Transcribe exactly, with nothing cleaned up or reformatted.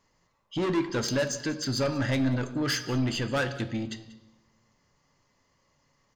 Hier liegt das letzte zusammenhängende ursprüngliche Waldgebiet.